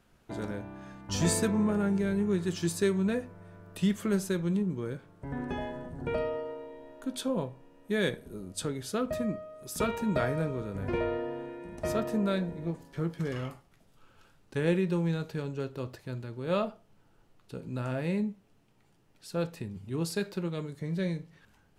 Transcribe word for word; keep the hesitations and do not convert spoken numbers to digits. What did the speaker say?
지 세븐만 한 게 아니고 이제 지 세븐에 D 플랫 세븐이 뭐예요? 그쵸? 예, 저기 삼십, 삼십 나인 한 거잖아요. 삼십 나인 이거 별표예요. 대리 도미넌트 연주할 때 어떻게 한다고요? 자, 나인, 삼십 요 세트로 가면 굉장히